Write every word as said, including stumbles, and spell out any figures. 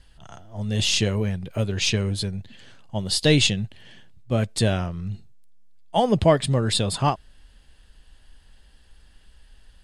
uh, on this show and other shows and on the station. But um, on the Parks Motor Sales Hotline,